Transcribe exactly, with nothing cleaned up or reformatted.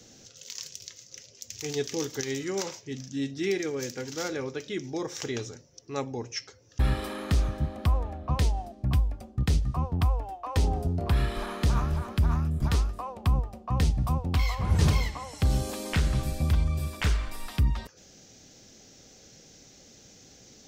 И не только ее, и, и дерево, и так далее. Вот такие бор-фрезы. Наборчик.